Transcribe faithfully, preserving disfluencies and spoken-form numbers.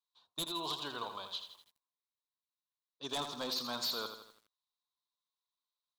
Dit doel is natuurlijk nog mensen. Ik denk dat de meeste mensen